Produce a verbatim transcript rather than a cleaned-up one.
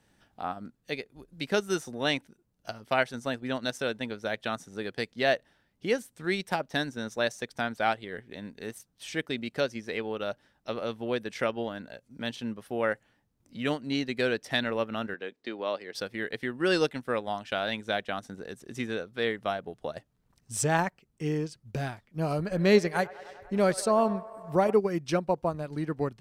Um, because of this length, uh, Firesen's length, we don't necessarily think of Zach Johnson as a good pick yet. He has three top tens in his last six times out here, and it's strictly because he's able to uh, avoid the trouble. And uh, mentioned before, you don't need to go to ten or eleven under to do well here. So if you're if you're really looking for a long shot, I think Zach Johnson's it's, it's he's a very viable play. Zach is back. No, amazing. I, you know, I saw him right away jump up on that leaderboard at